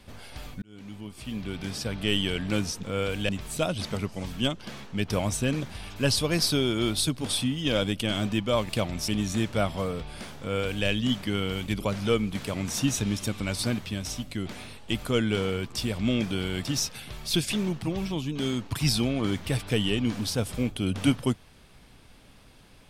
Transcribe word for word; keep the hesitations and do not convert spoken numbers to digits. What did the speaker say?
Le nouveau film de, de Sergueï Loznianitsa, j'espère que je le prononce bien, metteur en scène. La soirée se, se poursuit avec un, un débat organisé par euh, euh, la Ligue des droits de l'homme du quarante-six, Amnesty International, et puis ainsi que École euh, Tiers-Monde euh, dix. Ce film nous plonge dans une prison euh, kafkaïenne où, où s'affrontent deux procureurs